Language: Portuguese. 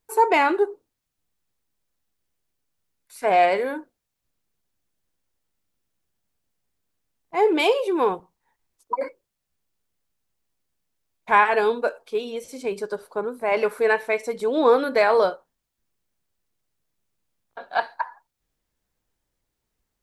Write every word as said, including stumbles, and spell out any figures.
Sabendo. Sério? É mesmo? Caramba, que isso, gente? Eu tô ficando velha. Eu fui na festa de um ano dela.